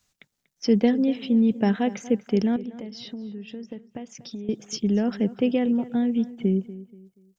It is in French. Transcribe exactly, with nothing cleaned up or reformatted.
Ce dernier finit par accepter l'invitation de Joseph Pasquier si Laure est également invitée.